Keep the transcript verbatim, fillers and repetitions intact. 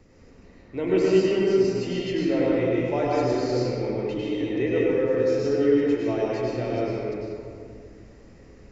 Number sequence is T two nine eight five zero seven one P and date of birth is thirtieth of July two thousand.